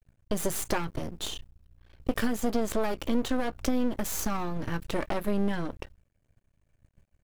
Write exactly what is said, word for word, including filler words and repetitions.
is a stoppage, because it is like interrupting a song after every note.